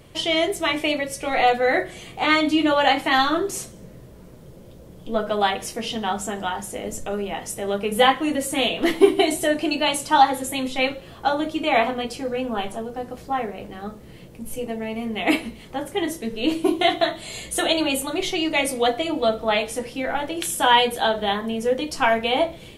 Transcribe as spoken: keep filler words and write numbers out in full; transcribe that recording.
My favorite store ever. And you know what I found? Lookalikes for Chanel sunglasses. Oh yes, they look exactly the same. So can you guys tell it has the same shape? Oh, looky there, I have my two ring lights. I look like a fly right now. You can see them right in there. That's kind of spooky. So anyways, let me show you guys what they look like. So here are the sides of them. These are the Target.